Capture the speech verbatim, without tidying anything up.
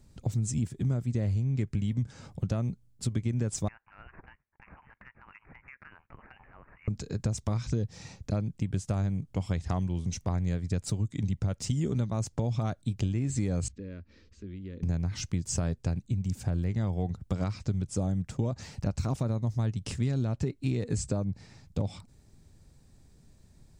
offensiv immer wieder hängen geblieben und dann zu Beginn der zweiten Und das brachte dann die bis dahin doch recht harmlosen Spanier wieder zurück in die Partie. Und dann war es Borja Iglesias, der Sevilla in der Nachspielzeit dann in die Verlängerung brachte mit seinem Tor. Da traf er dann nochmal die Querlatte, ehe es dann doch